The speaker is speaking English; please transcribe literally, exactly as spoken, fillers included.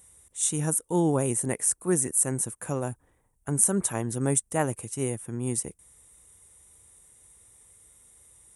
She has always an exquisite sense of colour and sometimes a most delicate ear for music.